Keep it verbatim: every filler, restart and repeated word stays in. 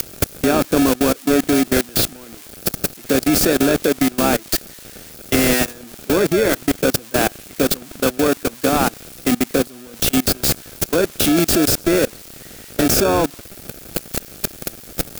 the outcome of what we're doing here this morning. Because he said, let there be light. And we're here because of that, because of the work of God, and because of what Jesus, what Jesus did. And so,